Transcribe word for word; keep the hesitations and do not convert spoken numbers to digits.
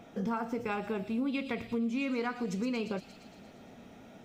सिद्धार्थ से प्यार करती हूँ, ये टटपुंजी है मेरा, कुछ भी नहीं करता।